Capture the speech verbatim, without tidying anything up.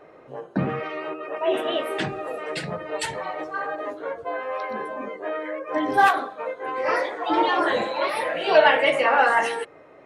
Ini apa? Ini apa?